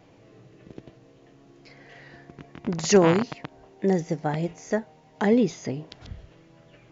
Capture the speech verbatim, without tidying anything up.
джой называется алисой